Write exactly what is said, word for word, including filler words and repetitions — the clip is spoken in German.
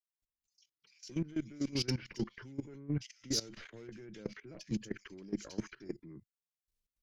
Inselbögen sind Strukturen, die als Folge der Plattentektonik auftreten.